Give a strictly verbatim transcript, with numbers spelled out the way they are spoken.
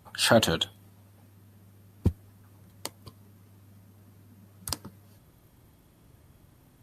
shattered.